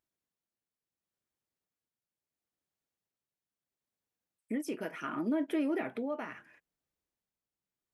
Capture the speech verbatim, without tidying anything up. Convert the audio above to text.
十几克糖，那这有点多吧？